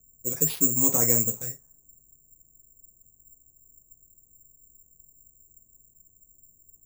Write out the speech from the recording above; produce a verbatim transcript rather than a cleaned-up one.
بحس بمتعة جامدة الحقيقة.